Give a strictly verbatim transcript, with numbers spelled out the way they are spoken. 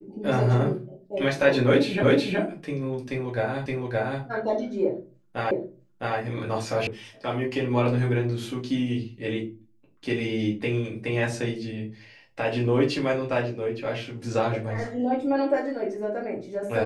Aham. Mas tá de noite já? Noite já? Tem, lu- tem lugar, tem lugar. Não, tá de dia. Ah, nossa, eu acho. Tem um amigo que ele mora no Rio Grande do Sul que ele, que ele tem, tem essa aí de tá de noite, mas não tá de noite. Eu acho bizarro Tá demais. de noite, mas não tá de noite, exatamente. Já